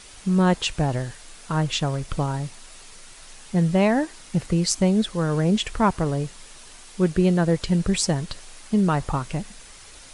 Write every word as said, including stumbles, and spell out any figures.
Much better, I shall reply. And there, if these things were arranged properly, would be another ten percent in my pocket.